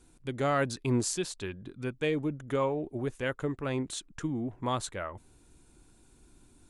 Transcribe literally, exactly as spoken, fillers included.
The guards insisted that they would go with their complaints to Moscow.